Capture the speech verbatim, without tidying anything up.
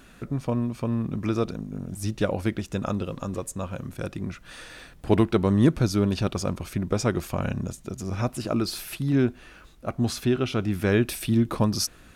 von, von Blizzard sieht ja auch wirklich den anderen Ansatz nachher im fertigen Produkt. Aber mir persönlich hat das einfach viel besser gefallen. Das, das hat sich alles viel atmosphärischer, die Welt viel konsistenter